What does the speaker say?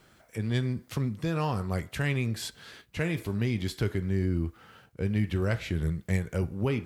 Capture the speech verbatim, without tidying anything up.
And then from then on, like trainings, training for me just took a new, a new direction and, and a way